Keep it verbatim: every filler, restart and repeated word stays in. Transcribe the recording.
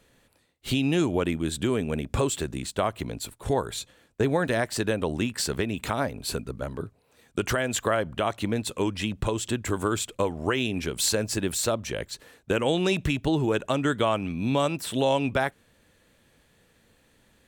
He knew what he was doing when he posted these documents, of course. They weren't accidental leaks of any kind, said the member. The transcribed documents O G posted traversed a range of sensitive subjects that only people who had undergone months-long back